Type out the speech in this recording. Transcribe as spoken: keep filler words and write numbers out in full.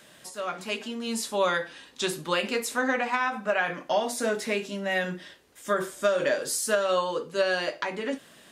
So I'm taking these for just blankets for her to have, but I'm also taking them for photos. So the I did a